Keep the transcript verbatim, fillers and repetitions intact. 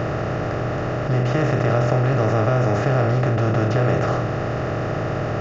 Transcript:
Les pièces étaient rassemblées dans un vase en céramique de de diamètre.